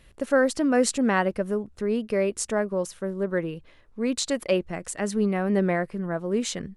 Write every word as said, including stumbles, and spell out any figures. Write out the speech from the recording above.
The first and most dramatic of the three great struggles for liberty reached its apex, as we know, in the American Revolution.